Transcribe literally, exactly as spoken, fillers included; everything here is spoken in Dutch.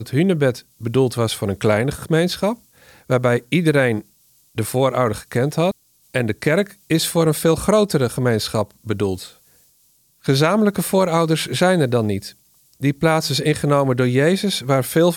Het hunebed bedoeld was voor een kleine gemeenschap, waarbij iedereen de voorouder gekend had. En de kerk is voor een veel grotere gemeenschap bedoeld. Gezamenlijke voorouders zijn er dan niet. Die plaats is ingenomen door Jezus, waar veel